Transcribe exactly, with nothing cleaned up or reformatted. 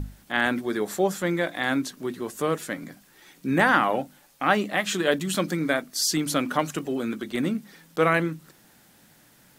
and with your fourth finger and with your third finger. Now, I actually I do something that seems uncomfortable in the beginning, but I'm